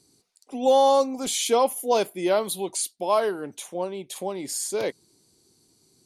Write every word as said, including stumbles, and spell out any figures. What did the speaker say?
long the shelf life? The items will expire in twenty twenty-six.